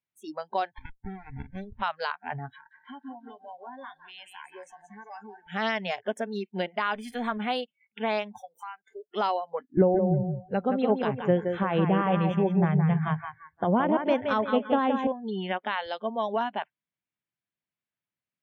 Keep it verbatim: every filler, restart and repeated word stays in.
สีมังกรความรักอะนะคะถ้าเราบอกว่าหลังเมษายนสองพันห้าร้อยหกสิบห้าเนี่ยก็จะมีเหมือนดาวที่จะทำให้แรงของความทุกข์เราอะหมดลงแล้วก็มีโอกาสเจอใครได้ในช่วงนั้นนะคะแต่ว่าถ้าเป็นเอาใกล้ๆช่วงนี้แล้วกันแล้วก็มองว่าแบบ